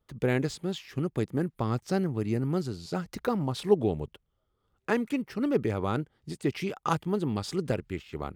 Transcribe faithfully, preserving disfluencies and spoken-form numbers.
تہٕ برانڈس منٛز چھنہٕ پٔتمین پانژن ؤرین منٛز زانٛہہ تہ کانٛہہ مسلہٕ گوٚومت۔ امہ کنۍ چھنہٕ مےٚ بیہوان ز ژےٚ چھُے اتھ منٛز مسلہٕ درپیش یوان۔